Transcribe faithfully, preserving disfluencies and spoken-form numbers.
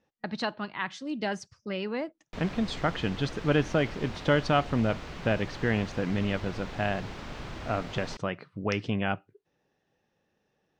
Apichatpong actually does play with. And construction, just but it's like it starts off from that that experience that many of us have had of just like waking up